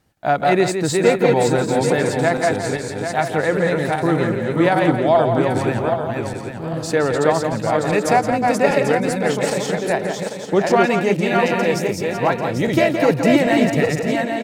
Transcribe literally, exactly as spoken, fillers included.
Um, it is despicable that the state of Texas, after everything is proven, we have to water bills in. Sarah's talking about it. And it's happening today. We're in a special session today. We're trying to get D N A testing. Right? You can't get D N A testing.